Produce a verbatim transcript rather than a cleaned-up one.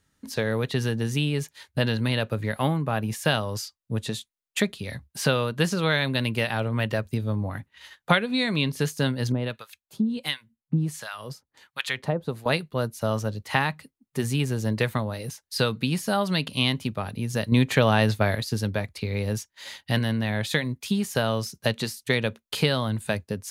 cancer, which is a disease that is made up of your own body cells, which is trickier. So this is where I'm going to get out of my depth even more. Part of your immune system is made up of T and B cells, which are types of white blood cells that attack diseases in different ways. So B cells make antibodies that neutralize viruses and bacteria. And then there are certain T cells that just straight up kill infected cells.